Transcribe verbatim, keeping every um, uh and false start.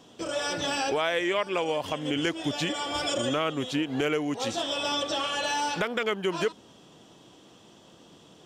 waaye yoon la woo xam ni lekku ci naanu ci nelewu ci dang-dangam jom jëpp